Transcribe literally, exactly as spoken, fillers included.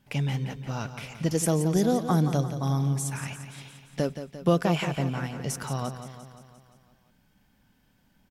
recommend a book that is a little on the long side. The book I have in mind is called